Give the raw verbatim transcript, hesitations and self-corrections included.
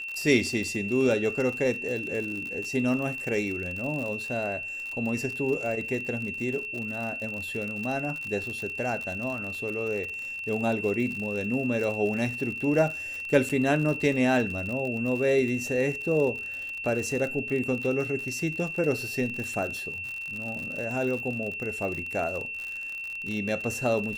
Sí, sí, sin duda. Yo creo que el, el- el- si no, no es creíble, ¿no? O sea, como dices tú, hay que transmitir una emoción humana, de eso se trata, ¿no? No solo de, de un algoritmo de números o una estructura que al final no tiene alma, ¿no? Uno ve y dice esto pareciera cumplir con todos los requisitos, pero se siente falso, ¿no? Es algo como prefabricado. Y me ha pasado